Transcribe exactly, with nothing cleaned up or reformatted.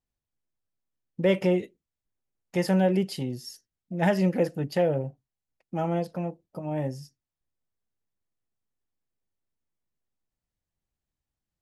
Ve que, ¿qué son las lichis? No, siempre he escuchado. Más o menos cómo, cómo es.